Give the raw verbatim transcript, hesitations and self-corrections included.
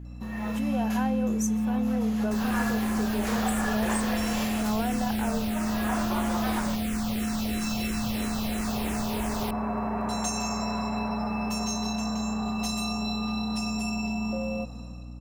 Juu ya hayo, usifanye ubaguzi kwa kutegemea siasa, tawala au